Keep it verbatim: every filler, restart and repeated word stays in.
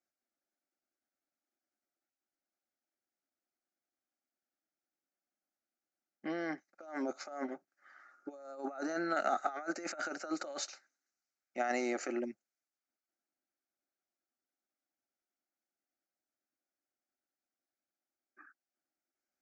إمم، فاهمك، فاهمك. و وبعدين ع عملت إيه في آخر تالتة أصلًا؟ يعني في الام